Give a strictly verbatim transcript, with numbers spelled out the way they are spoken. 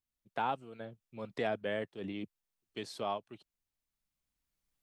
rentável, né? Manter aberto ali o pessoal, porque